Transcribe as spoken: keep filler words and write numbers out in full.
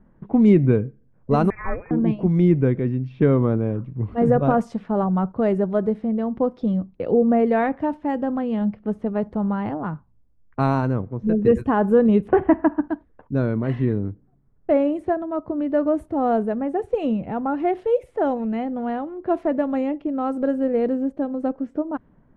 Comida. Lá no o, o Exatamente. comida que a gente chama, né? Tipo, Mas eu lá- posso te falar uma coisa? Eu vou defender um pouquinho. O melhor café da manhã que você vai tomar é lá, ah, não, com nos certeza. Estados Unidos. Não, eu imagino. Pensa numa comida gostosa. Mas assim, é uma refeição, né? Não é um café da manhã que nós brasileiros estamos acostumados.